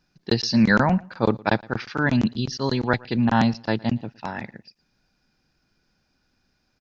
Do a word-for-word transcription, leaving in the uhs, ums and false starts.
this in your own code by preferring easily recognized identifiers.